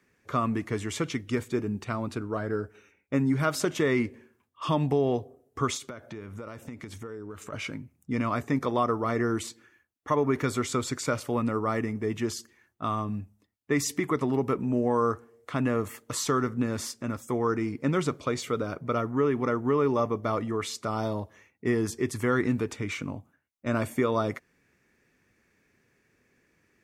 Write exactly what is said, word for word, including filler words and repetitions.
come because you're such a gifted and talented writer, and you have such a humble perspective that I think is very refreshing. You know, I think a lot of writers, probably because they're so successful in their writing, they just, um, they speak with a little bit more kind of assertiveness and authority. And there's a place for that. But I really, what I really love about your style is it's very invitational. And I feel like